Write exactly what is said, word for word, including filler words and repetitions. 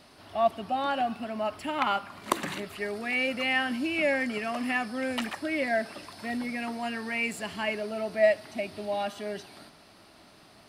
off the bottom, put them up top. If you're way down here and you don't have room to clear, then you're going to want to raise the height a little bit, take the washers,